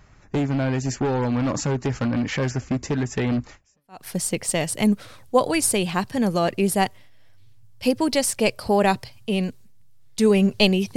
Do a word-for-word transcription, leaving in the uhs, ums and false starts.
even though there's this war on, we're not so different, and it shows the futility and for success. And what we see happen a lot is that people just get caught up in doing anything